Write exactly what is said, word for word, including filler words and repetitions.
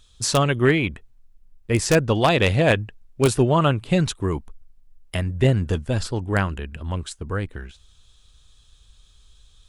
The son agreed. They said the light ahead was the one on Kent's group, and then the vessel grounded amongst the breakers.